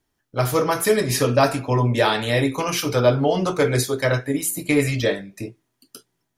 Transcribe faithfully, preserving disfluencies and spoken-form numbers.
La formazione di soldati colombiani è riconosciuta dal mondo per le sue caratteristiche esigenti.